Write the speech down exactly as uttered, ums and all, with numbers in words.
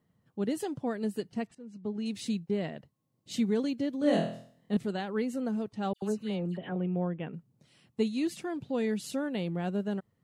What is important is that Texans believe she did. She really did live, and for that reason, the hotel was named Ellie Morgan. They used her employer's surname rather than her